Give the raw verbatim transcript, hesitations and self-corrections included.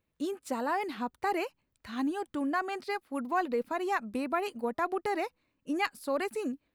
ᱤᱧ ᱪᱟᱞᱟᱣᱮᱱ ᱦᱟᱯᱛᱟ ᱨᱮ ᱛᱷᱟᱹᱱᱤᱭᱚ ᱴᱩᱨᱱᱟᱢᱮᱱᱴ ᱨᱮ ᱯᱷᱩᱴᱵᱚᱞ ᱨᱮᱯᱷᱟᱨᱤᱭᱟᱜ ᱵᱮᱼᱵᱟᱹᱲᱤᱡ ᱜᱚᱴᱟᱵᱩᱴᱟᱹ ᱨᱮ ᱤᱧᱟᱹᱜ ᱥᱚᱨᱮᱥ ᱤᱧ